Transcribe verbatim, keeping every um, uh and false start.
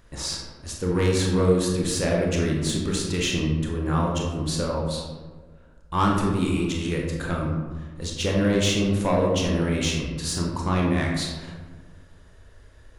As the race rose through savagery and superstition to a knowledge of themselves, on through the ages yet to come, as generation followed generation to some climax